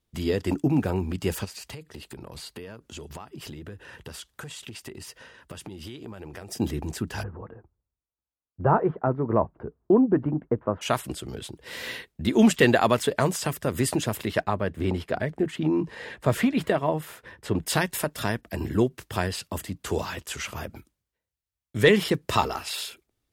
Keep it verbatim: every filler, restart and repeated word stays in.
der den Umgang mit dir fast täglich genoss, der, so wahr ich lebe, das Köstlichste ist, was mir je in meinem ganzen Leben zuteil wurde. Da ich also glaubte, unbedingt etwas schaffen zu müssen, die Umstände aber zu ernsthafter wissenschaftlicher Arbeit wenig geeignet schienen, verfiel ich darauf, zum Zeitvertreib einen Lobpreis auf die Torheit zu schreiben. Welche Pallas,